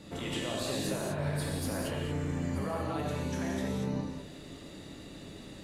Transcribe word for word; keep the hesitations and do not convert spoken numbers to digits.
一直到现在还存在着。Around nineteen twenty,